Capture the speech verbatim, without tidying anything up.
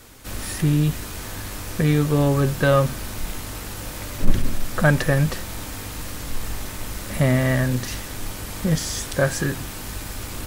see where you go with the content. And yes, that's it.